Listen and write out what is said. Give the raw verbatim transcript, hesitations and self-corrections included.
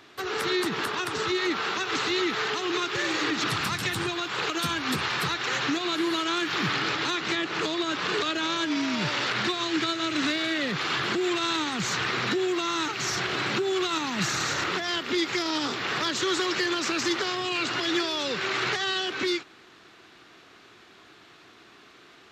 Arsi, Arsi, el mateix. Aquest no l'aturaran, aquest no l'anul·laran, aquest no l'aturaran. Gol de Darder, golaç, golaç, golaç. Èpica, això és el que necessitava l'Espanyol. Èpica.